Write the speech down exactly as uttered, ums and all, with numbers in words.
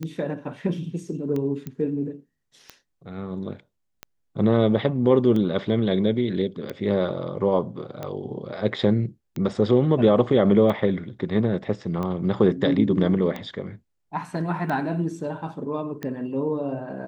مش فعلا حرفيا بحس ان انا بقول في الفيلم ده. اه والله. انا بحب برضو الافلام الاجنبي اللي هي بتبقى فيها رعب او اكشن، بس عشان هم بيعرفوا يعملوها حلو، لكن هنا تحس ان هو بناخد التقليد وبنعمله وحش كمان. احسن واحد عجبني الصراحه في الرعب كان اللي هو